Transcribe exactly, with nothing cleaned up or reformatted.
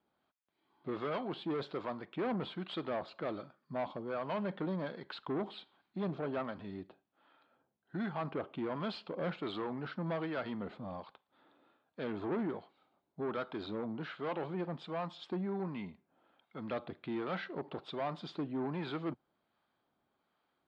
Bevor ons eerst van de kermishutsdag skallen, maken we nog een kleine exkurs in een vergangenheid. Hu had der kermis de eerste zondag Maria Himmelfahrt. El vroeger wordt dat de zondag voor de vierentwintigste juni, omdat de kerk op de twintigste juni zo